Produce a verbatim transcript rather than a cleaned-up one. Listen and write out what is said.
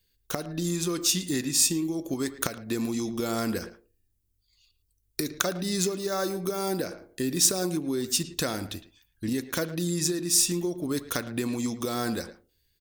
Kkaddiyizo ki erisinga okuba ekkadde mu Uganda? Ekkaddiyizo lya Uganda erisangibwa e Kittante lye kkaddiyizo erisinga okuba ekkadde mu Uganda.